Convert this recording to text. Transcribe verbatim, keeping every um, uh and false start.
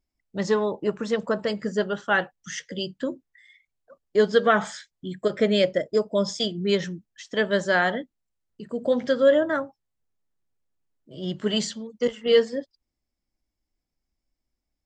Mas eu, eu, por exemplo, quando tenho que desabafar por escrito, eu desabafo e com a caneta eu consigo mesmo extravasar e com o computador eu não. E por isso muitas vezes